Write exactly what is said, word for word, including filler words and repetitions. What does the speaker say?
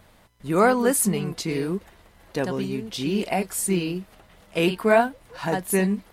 You're listening to W G X C, Acra, Hudson,